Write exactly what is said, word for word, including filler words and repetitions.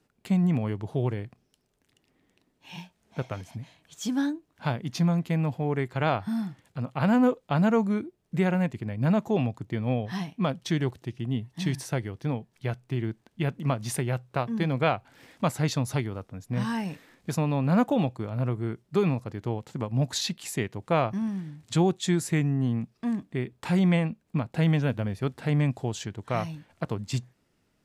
件にも及ぶ法令だったんですね。いちまん、はい、いちまんけんの法令から、うん、あのアナロ、アナログでやらないといけないななこうもくっていうのを、はい、まあ、注力的に抽出作業っていうのをやっている、うん、やまあ、実際やったっていうのが、うん、まあ、最初の作業だったんですね。はい、でそのななこうもくアナログどういうものかというと、例えば目視規制とか、うん、常駐専任、うん、で対面、まあ、対面じゃないとダメですよ、対面講習とか、はい、あと実